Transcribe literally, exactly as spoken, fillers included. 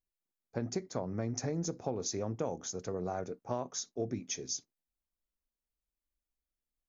Penticton maintains a policy on dogs that are allowed at parks or beaches.